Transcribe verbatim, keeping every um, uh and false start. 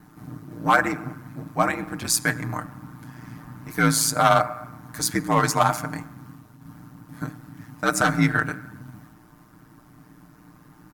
why do you, why don't you participate anymore? He goes, uh, because people always laugh at me. That's how he heard it.